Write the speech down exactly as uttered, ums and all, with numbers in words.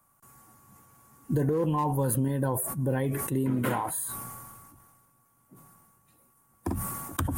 The doorknob was made of bright clean brass.